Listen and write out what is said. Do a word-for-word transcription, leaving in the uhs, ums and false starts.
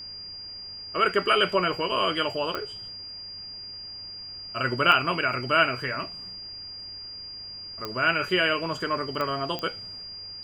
A ver qué plan les pone el juego aquí a los jugadores. A recuperar, ¿no? Mira, a recuperar energía, ¿no? A recuperar energía, hay algunos que no recuperaron a tope.